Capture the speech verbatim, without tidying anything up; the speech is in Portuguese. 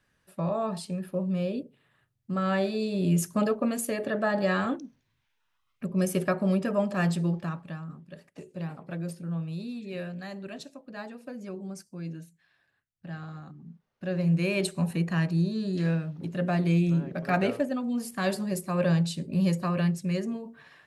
forte, me formei, mas quando eu comecei a trabalhar, eu comecei a ficar com muita vontade de voltar para para gastronomia, né? Durante a faculdade eu fazia algumas coisas para para vender de confeitaria e trabalhei, Ai, que acabei legal. fazendo alguns estágios no restaurante, em restaurantes mesmo,